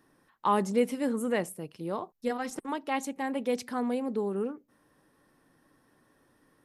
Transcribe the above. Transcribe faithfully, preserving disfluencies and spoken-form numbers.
Aciliyeti ve hızı destekliyor. Yavaşlamak gerçekten de geç kalmayı mı doğurur?